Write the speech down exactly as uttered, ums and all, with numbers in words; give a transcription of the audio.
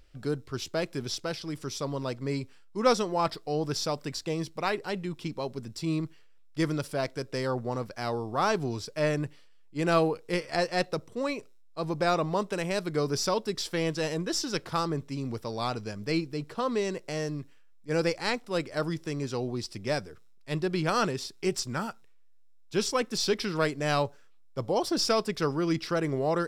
good perspective, especially for someone like me who doesn't watch all the Celtics games, but I, I do keep up with the team, given the fact that they are one of our rivals. And, you know, it, at, at the point of about a month and a half ago, the Celtics fans, and this is a common theme with a lot of them, they they come in and, you know, they act like everything is always together. And to be honest, it's not. Just like the Sixers right now, the Boston Celtics are really treading water,